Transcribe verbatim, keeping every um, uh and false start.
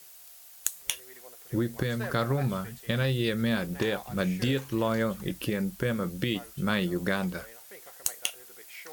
We pem karuma ena ye me a det ma diet loyal it can pem a beat my Uganda.